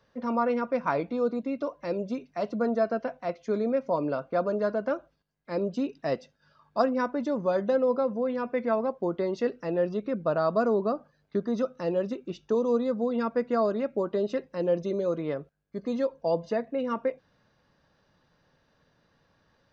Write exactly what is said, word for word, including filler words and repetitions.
हमारे यहाँ पे हाइट ही होती थी तो एम जी एच बन जाता था एक्चुअली में फॉर्मूला, क्या बन जाता था, एम जी एच। और यहाँ पे जो वर्क डन होगा वो यहाँ पे क्या होगा, पोटेंशियल एनर्जी के बराबर होगा, क्योंकि जो एनर्जी स्टोर हो रही है वो यहाँ पे क्या हो रही है, पोटेंशियल एनर्जी में हो रही है, क्योंकि जो ऑब्जेक्ट ने यहाँ पे